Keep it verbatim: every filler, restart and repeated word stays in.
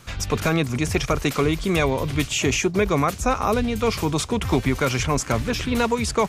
Spotkanie dwudziestej czwartej kolejki miało odbyć się siódmego marca, ale nie doszło do skutku. Piłkarze Śląska wyszli na boisko,